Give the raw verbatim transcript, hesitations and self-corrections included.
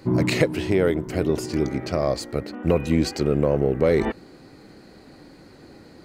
I kept hearing pedal steel guitars, but not used in a normal way.